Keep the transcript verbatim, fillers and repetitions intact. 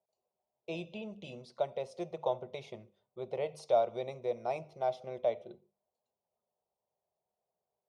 Eighteen teams contested the competition, with Red Star winning their ninth national title.